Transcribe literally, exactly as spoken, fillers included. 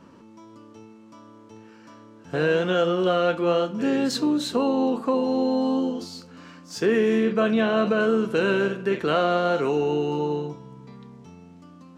En el agua de sus ojos se bañaba el verde claro.